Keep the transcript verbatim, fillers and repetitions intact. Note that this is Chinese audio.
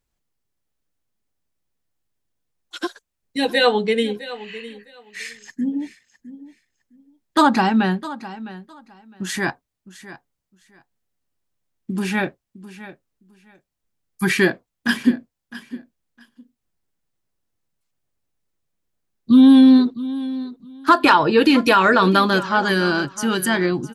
要不要我给你大宅门？不是，不是，不是，嗯，他吊有点吊儿郎当的，他的就在人